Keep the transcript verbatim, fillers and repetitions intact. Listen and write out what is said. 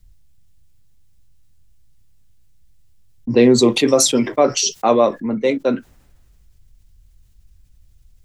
Und denke so, okay, was für ein Quatsch. Aber man denkt dann